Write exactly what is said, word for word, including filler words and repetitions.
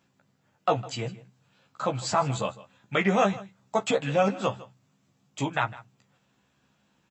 Ông Chiến: Không xong rồi, mấy đứa ơi, có chuyện lớn rồi. Chú Năm: